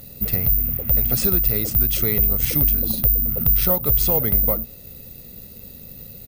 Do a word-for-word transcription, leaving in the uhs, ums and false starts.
and facilitates the training of shooters. Shock absorbing but